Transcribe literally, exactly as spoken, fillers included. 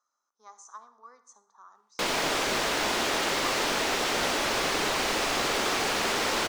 Yes, I am worried sometimes.